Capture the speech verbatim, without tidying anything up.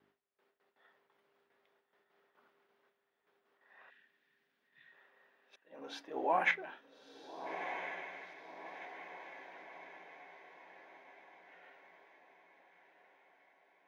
Stainless steel washer.